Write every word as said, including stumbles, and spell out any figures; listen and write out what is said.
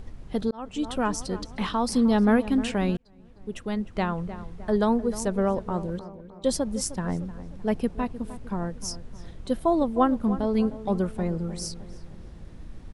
had largely trusted a house in the American trade, which went down, along with several others, just at this time, like a pack of cards, the fall of one compelling other failures.